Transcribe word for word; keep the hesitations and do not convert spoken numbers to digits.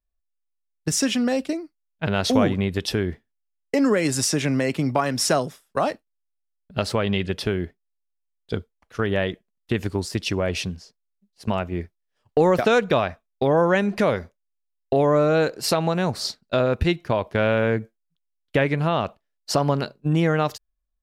decision-making. And that's why Ooh. you need the two. In-Rei's decision-making by himself, right? That's why you need the two to create difficult situations. It's my view. Or a yeah. third guy, or a Remco, or a, someone else, a Pidcock, a Geoghegan Hart, someone near enough to